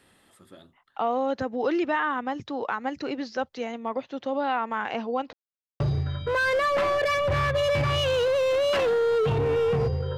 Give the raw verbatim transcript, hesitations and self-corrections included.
ففعلا. اه، طب وقولي بقى، عملتوا عملتوا ايه بالظبط يعني؟ ما روحتوا طابا مع هو انتوا